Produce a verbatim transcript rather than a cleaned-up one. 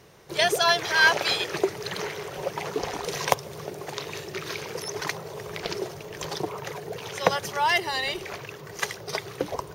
Yes, I'm happy. So let's ride, honey.